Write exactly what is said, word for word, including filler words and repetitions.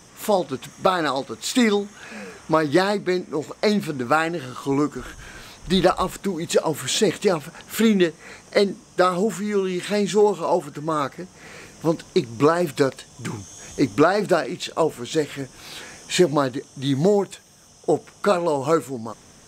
valt het bijna altijd stil. Maar jij bent nog een van de weinigen gelukkig die daar af en toe iets over zegt. Ja, vrienden, en daar hoeven jullie geen zorgen over te maken. Want ik blijf dat doen. Ik blijf daar iets over zeggen. Zeg maar, die, die moord op Carlo Heuvelman.